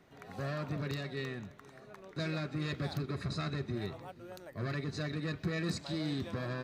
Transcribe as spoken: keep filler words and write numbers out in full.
बहुत ही बढ़िया गेंद कर लाती है, बैट्समैन को फंसा देती है। हमारे के चाकरी गेंद पेरिस की बहुत